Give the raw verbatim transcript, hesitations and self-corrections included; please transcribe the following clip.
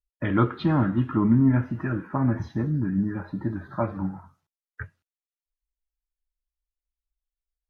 Elle obtient un diplôme universitaire de pharmacienne de l'université de Strasbourg.